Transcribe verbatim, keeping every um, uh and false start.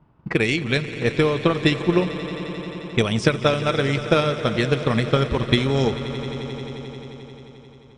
Increíble. Este otro artículo que va insertado en la revista también del cronista deportivo